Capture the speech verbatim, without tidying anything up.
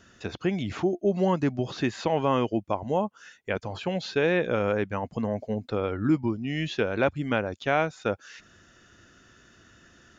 Teespring, il faut au moins débourser cent vingt euros par mois. Et attention, c'est euh, eh bien, en prenant en compte euh, le bonus, euh, la prime à la casse.